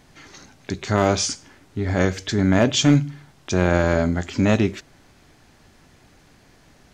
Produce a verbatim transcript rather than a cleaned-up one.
because you have to imagine the magnetic